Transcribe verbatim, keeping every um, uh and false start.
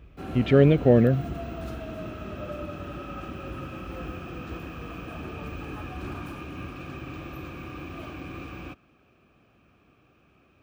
You turn the corner.